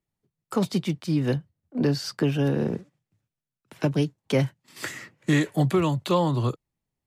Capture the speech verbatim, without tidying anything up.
constitutive de ce que je fabrique. Et on peut l'entendre